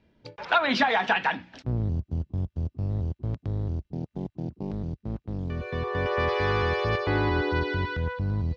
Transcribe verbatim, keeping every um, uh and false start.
等一下呀，站站。